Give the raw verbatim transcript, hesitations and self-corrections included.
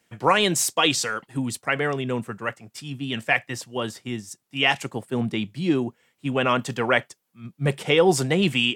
Brian Spicer, who is primarily known for directing T V. In fact, this was his theatrical film debut. He went on to direct McHale's Navy